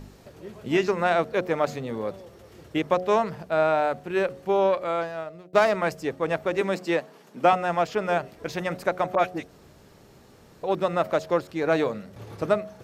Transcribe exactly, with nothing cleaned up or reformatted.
Ездил на вот этой машине. Вот. И потом э, при, по э, нуждаемости, по необходимости данная машина решением ЦК компартии отдана в Качкорский район. Тогда